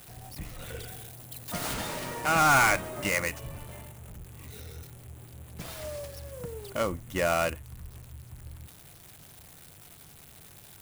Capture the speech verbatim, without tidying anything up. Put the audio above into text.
Ah, damn it. Oh, God.